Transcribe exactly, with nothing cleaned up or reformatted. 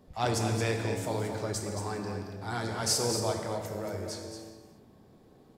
I was in the vehicle following closely behind him, and I, I saw the bike go off the road.